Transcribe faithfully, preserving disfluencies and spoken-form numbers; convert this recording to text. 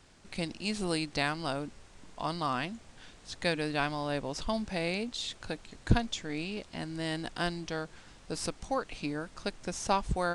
can easily download online. So go to the Dymo Labels homepage, click your country, and then under the support here, click the software